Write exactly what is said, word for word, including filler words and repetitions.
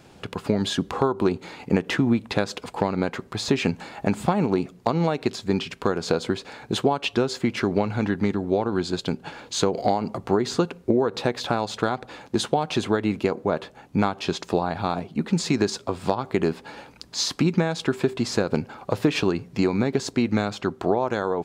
to perform superbly in a two-week test of chronometric precision. And finally, unlike its vintage predecessors, this watch does feature one hundred meter water resistant, so on a bracelet or a textile strap, this watch is ready to get wet, not just fly high. You can see this evocative Speedmaster fifty-seven, officially the Omega Speedmaster Broad Arrow